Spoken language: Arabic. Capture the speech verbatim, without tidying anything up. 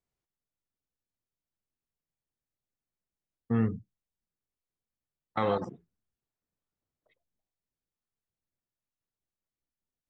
امم. فاهم قصدك.